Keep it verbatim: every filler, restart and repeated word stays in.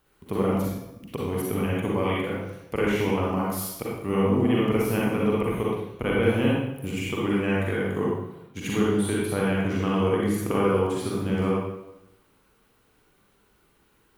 to v rámci toho istého nejakého balíka prešlo na Max, tak uvidíme presne, ako tento prechod prebehne, že či to bude nejaké ako, že či bude musieť sa aj nejako na novo registrovať, alebo či sa to nedá